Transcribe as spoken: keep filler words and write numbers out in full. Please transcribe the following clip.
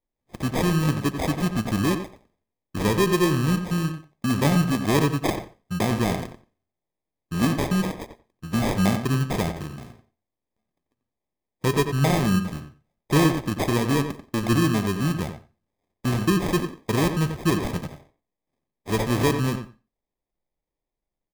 течение двадцати лет заведовал некий Иван Егорович Боярин. Личность весьма примечательная. Этот маленький, толстый человек угрюмого вида из бывших ротных фельдшеров, заслуженный